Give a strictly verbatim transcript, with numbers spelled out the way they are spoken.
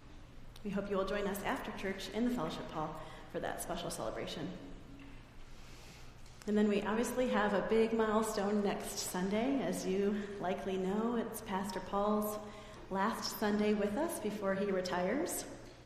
We hope you will join us after church in the fellowship hall for that special celebration. And then we obviously have a big milestone next Sunday. As you likely know, it's Pastor Paul's last Sunday with us before he retires.